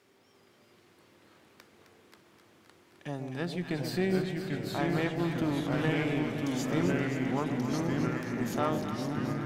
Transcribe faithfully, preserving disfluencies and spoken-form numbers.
And as you can see, I'm able to play still without